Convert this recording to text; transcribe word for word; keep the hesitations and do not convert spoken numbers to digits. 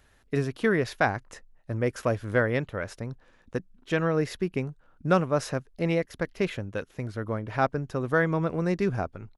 It is a curious fact, and makes life very interesting, that generally speaking, none of us have any expectation that things are going to happen till the very moment when they do happen.